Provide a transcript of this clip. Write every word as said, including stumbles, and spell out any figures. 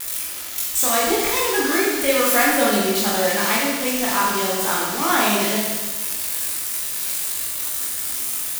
So I did kind of agree that they were friend-zoning each other, and I didn't think that Abigail was out of line.